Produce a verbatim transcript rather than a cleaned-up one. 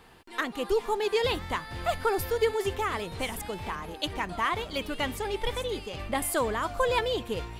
Anche tu come Violetta! Ecco lo studio musicale per ascoltare e cantare le tue canzoni preferite, da sola o con le amiche.